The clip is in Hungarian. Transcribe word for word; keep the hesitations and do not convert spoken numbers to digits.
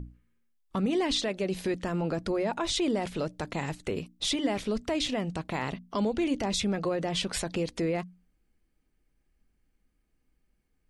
A Millás reggeli főtámogatója a Schiller Flotta Kft. Schiller Flotta is rendtakár, a mobilitási megoldások szakértője,